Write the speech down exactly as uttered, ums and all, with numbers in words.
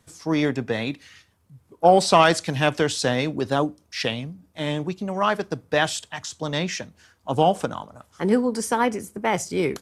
freer debate. All sides can have their say without shame, and we can arrive at the best explanation of all phenomena. And who will decide it's the best? You?